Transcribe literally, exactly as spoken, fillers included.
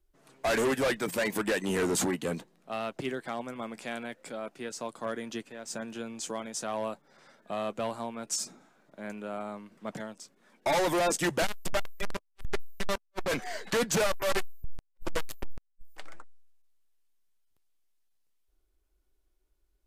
All right, who would you like to thank for getting you here this weekend? Uh, Peter Kalman, my mechanic, uh, P S L Karting, J K S Engines, Ronnie Sala, uh, Bell Helmets, and um, my parents. Oliver Askew, back to back. Good job, buddy.